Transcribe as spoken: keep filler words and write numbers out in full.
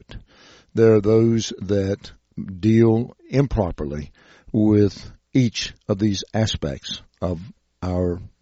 There are those that deal improperly with each of these aspects of our